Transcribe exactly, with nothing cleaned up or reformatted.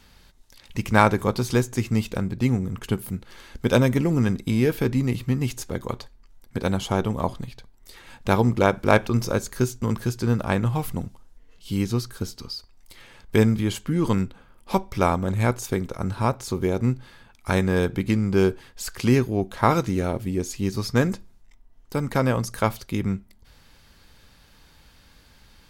Die Gnade Gottes lässt sich nicht an Bedingungen knüpfen. Mit einer gelungenen Ehe verdiene ich mir nichts bei Gott. Mit einer Scheidung auch nicht. Darum bleibt uns als Christen und Christinnen eine Hoffnung: Jesus Christus. Wenn wir spüren, hoppla, mein Herz fängt an hart zu werden, eine beginnende Sklerokardia, wie es Jesus nennt, dann kann er uns Kraft geben,